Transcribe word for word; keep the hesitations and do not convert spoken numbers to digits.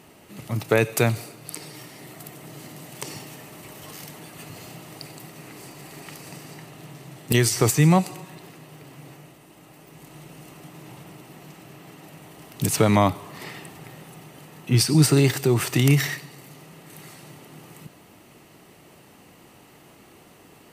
und beten. Jesus, da sind wir. Jetzt wollen wir uns ausrichten auf dich.